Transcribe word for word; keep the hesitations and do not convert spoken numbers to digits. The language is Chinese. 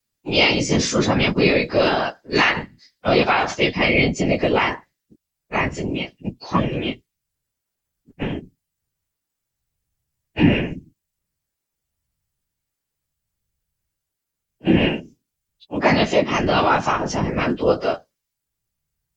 连一些树上面会有一个篮，然后要把飞盘扔进那个篮篮子里面筐里面。嗯嗯嗯，我感觉飞盘的玩法好像还蛮多的。